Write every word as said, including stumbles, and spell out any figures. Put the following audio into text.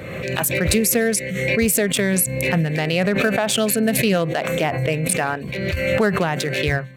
as producers, researchers, and the many other professionals in the field that get things done. We're glad you're here.